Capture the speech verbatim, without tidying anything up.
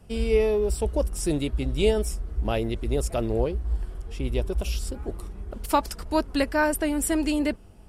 E socot că sunt independenți, mai independenți ca noi și de atât și se bucură. Faptul că pot pleca, asta e un semn de independență.